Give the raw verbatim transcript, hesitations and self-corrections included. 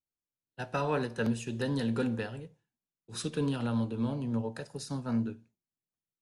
La parole est à Monsieur Daniel Goldberg, pour soutenir l'amendement numéro quatre cent vingt-deux.